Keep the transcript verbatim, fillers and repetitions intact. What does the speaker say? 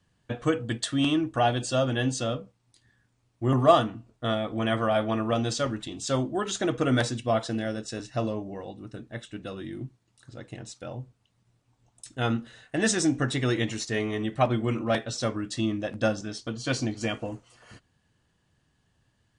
put between private sub and end sub will run uh, whenever I want to run this subroutine. So we're just going to put a message box in there that says hello world with an extra W because I can't spell. Um, and this isn't particularly interesting, and you probably wouldn't write a subroutine that does this, but it's just an example.